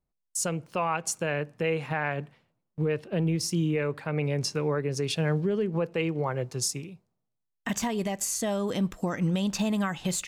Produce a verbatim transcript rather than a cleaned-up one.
some thoughts that they had with a new C E O coming into the organization and really what they wanted to see. I tell you, that's so important. Maintaining our history